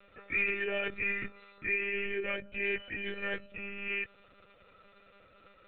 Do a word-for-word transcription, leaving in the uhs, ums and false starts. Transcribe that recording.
пироги, пироги, пироги.